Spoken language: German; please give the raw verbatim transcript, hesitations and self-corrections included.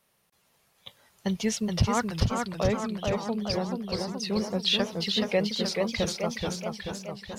An diesem An Tag trat Eugen Jochum seine Position als Chefdirigent des Orchesters.